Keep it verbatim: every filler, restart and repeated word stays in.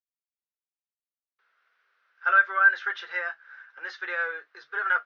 Hello everyone, it's Richard here, and this video is a bit of an update